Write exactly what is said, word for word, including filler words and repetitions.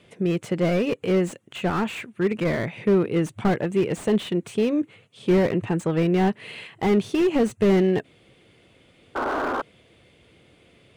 Me today is Josh Rudiger, who is part of the Ascension team here in Pennsylvania, and he has been